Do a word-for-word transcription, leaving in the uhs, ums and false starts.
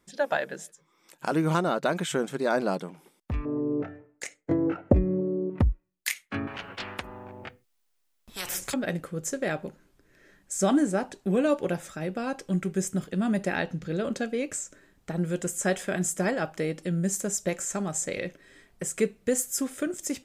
dass du dabei bist. Hallo Johanna, danke schön für die Einladung. Jetzt kommt eine kurze Werbung. Sonne satt, Urlaub oder Freibad und du bist noch immer mit der alten Brille unterwegs? Dann wird es Zeit für ein Style-Update im Mister Spex Summer Sale. Es gibt bis zu fünfzig